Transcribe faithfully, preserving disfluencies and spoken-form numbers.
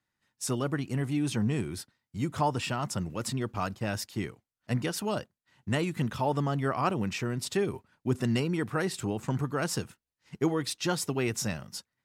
Celebrity interviews or news, you call the shots on what's in your podcast queue. And guess what? Now you can call them on your auto insurance too with the Name Your Price tool from Progressive. It works just the way it sounds.